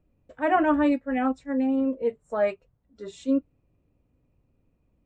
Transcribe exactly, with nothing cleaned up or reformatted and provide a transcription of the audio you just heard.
I don't know how you pronounce her name. It's like Deshinka.